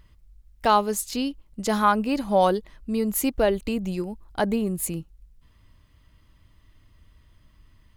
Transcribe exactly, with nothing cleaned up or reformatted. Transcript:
ਕਾਵਸਜੀ ਜਹਾਂਗੀਰ ਹਾਲ municipality ਦਿਓ ਅਧੀਨ ਸੀ.